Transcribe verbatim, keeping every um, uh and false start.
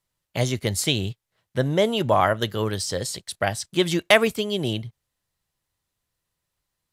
As you can see, the menu bar of the GoToAssist Express gives you everything you need